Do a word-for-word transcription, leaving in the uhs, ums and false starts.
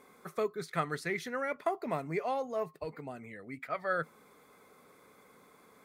focused conversation around Pokemon. We all love Pokemon here. We cover